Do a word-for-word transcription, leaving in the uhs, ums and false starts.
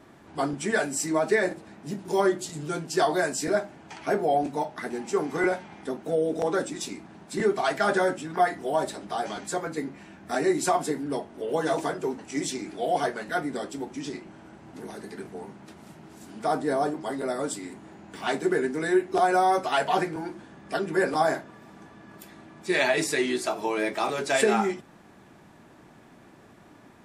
民主人士或者係熱愛言論自由嘅人士咧，喺旺角行人專用區咧，就個個都係主持。只要大家走去轉咪，我係陳大文，身份證係一二三四五六，我有份做主持，我係民間電台節目主持，我拉得幾多個？唔單止係拉鬱文㗎啦，嗰時排隊咪令到你拉啦，大把聽眾等住俾人拉啊！即係喺四月十號你搞咗劑啦。